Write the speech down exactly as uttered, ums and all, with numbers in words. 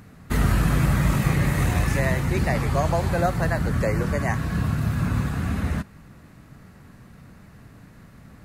Xe chiếc này thì có bốn cái lớp phải là cực kỳ luôn cả nhà.